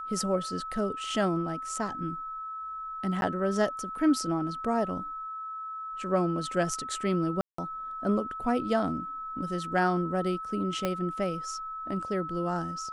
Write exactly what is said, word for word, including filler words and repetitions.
His horse's coat shone like satin, and had rosettes of crimson on his bridle. Jerome was dressed extremely well, and looked quite young, with his round, ruddy, clean-shaven face and clear blue eyes.